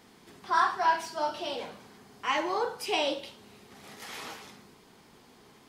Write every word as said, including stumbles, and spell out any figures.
Pop Rocks Volcano. I will take